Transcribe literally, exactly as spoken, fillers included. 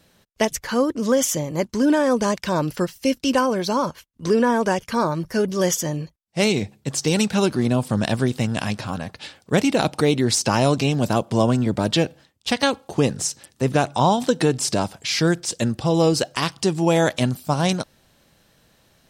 That's code LISTEN at Blue Nile dot com for fifty dollars off. Blue Nile dot com, code LISTEN. Hey, it's Danny Pellegrino from Everything Iconic. Ready to upgrade your style game without blowing your budget? Check out Quince. They've got all the good stuff, shirts and polos, activewear, and fine